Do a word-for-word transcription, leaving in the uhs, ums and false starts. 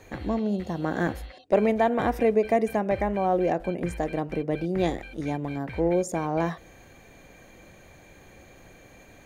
meminta maaf. Permintaan maaf Rebecca disampaikan melalui akun Instagram pribadinya. Ia mengaku salah